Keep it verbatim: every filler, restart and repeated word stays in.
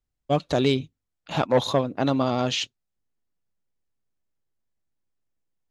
اتفرجت عليه ه- مؤخرا. انا ما ش...